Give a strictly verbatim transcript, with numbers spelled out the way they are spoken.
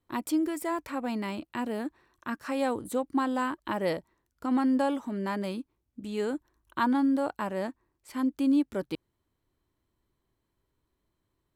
आथिंगोजा थाबायनाय आरो आखाइयाव जपमाला आरो कमण्डल हमनानै, बियो आनन्द आरो शान्तिनि प्रतीक।